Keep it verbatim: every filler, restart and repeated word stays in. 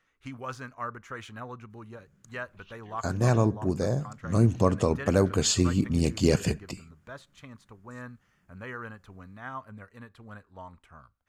He wasn't arbitration eligible yet, yet, but they locked him Anhela el poder, no importa el preu que sigui ni a qui afecti. The best chance to win, and they are in it to win now, and they're in it to win it long term.